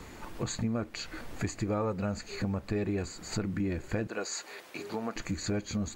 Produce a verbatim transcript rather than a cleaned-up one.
Osnivač Festivala dramskih amaterija Srbije Fedras i glumačkih svečanosti